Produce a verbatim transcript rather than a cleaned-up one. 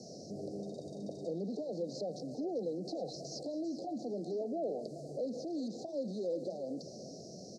Only because of such grueling tests can we confidently award a free five-year guarantee.